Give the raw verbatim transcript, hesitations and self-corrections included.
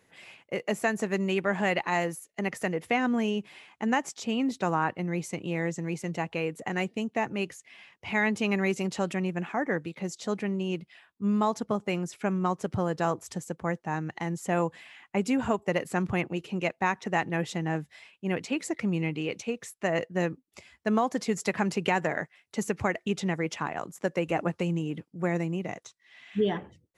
a a sense of a neighborhood as an extended family. And that's changed a lot in recent years and recent decades. And I think that makes parenting and raising children even harder because children need multiple things from multiple adults to support them. And so I do hope that at some point we can get back to that notion of, you know, it takes a community, it takes the the the multitudes to come together to support each and every child so that they get what they need where they need it. Yeah.